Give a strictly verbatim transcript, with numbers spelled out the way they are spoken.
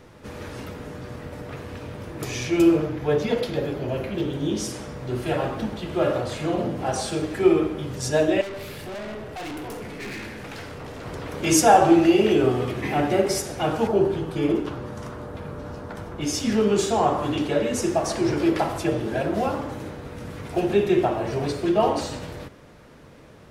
Je dois dire qu'il avait convaincu les ministres de faire un tout petit peu attention à ce qu'ils allaient faire à l'époque. Et ça a donné euh, un texte un peu compliqué. Et si je me sens un peu décalé, c'est parce que je vais partir de la loi, complétée par la jurisprudence,